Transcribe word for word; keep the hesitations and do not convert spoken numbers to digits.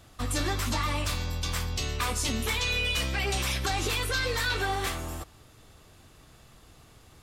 To look right at you, baby, but here's my number.